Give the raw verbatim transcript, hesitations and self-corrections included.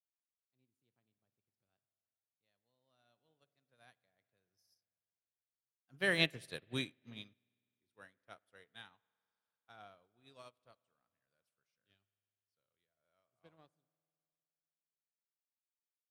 I need to see if I need to buy tickets for that. Yeah, we'll uh, we'll look into that guy because I'm very interested. We, I mean, he's wearing Tups right now. Uh, we love Tups around here, that's for sure. Yeah. So yeah, I'll, it's been a while since